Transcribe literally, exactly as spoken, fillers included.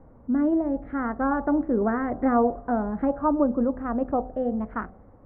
ไม่เลยค่ะก็ต้องถือว่าเราเอ่อให้ข้อมูลคุณลูกค้าไม่ครบเองนะคะ